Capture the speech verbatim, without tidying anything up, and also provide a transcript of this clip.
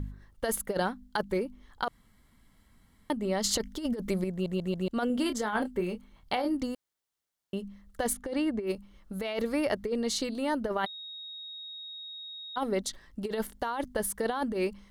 ਤਸਕਰਾਂ ਅਤੇ ਅਪਰਾਧੀਆਂ ਦੀਆਂ ਸ਼ੱਕੀ ਗਤੀਵਿਧੀਆਂ ਮੰਗੇ ਜਾਣ ਤੇ ਐੱਨ ਡੀ ਏ ਨੇ ਤਸਕਰੀ ਦੇ ਵੇਰਵੇ ਅਤੇ ਨਸ਼ੀਲੀਆਂ ਦਵਾਈਆਂ ਵਿੱਚ ਗ੍ਰਿਫਤਾਰ ਤਸਕਰਾਂ ਦੇ